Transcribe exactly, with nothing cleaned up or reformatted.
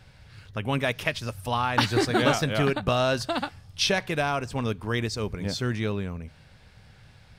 Like one guy catches a fly and he's just like, yeah, listen yeah. to it buzz. Check it out. It's one of the greatest openings. Yeah. Sergio Leone.